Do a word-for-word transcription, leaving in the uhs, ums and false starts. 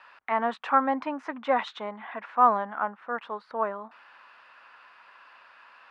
Anna's tormenting suggestion had fallen on fertile soil.